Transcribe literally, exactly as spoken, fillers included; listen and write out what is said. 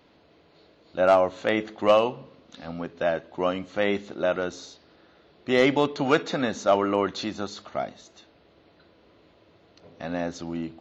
Let our faith grow, and with that growing faith, let us be able to witness our Lord Jesus Christ. And as we